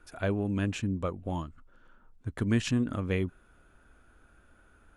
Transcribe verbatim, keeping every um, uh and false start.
I will mention but one. The commission of a